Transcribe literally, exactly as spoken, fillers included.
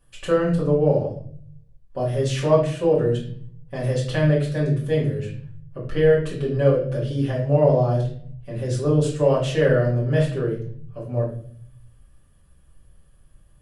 turned to the wall, but his shrugged shoulders and his ten extended fingers appeared to denote that he had moralized in his little straw chair on the mystery of mortality.